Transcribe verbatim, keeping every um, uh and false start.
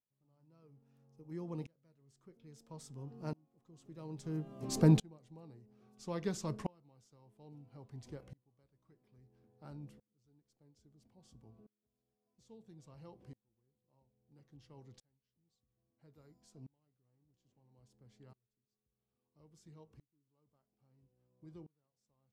And I know that we all want to get better as quickly as possible, and of course we don't want to spend too much money. So I guess I pride myself on helping to get people better quickly and as inexpensive as possible. The sort of things I help people with are neck and shoulder tensions, headaches and migraine, which is one of my specialities. I obviously help people with low back pain, with or without